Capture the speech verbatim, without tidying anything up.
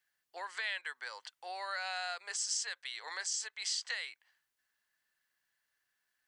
or Vanderbilt, or uh, Mississippi, or Mississippi State.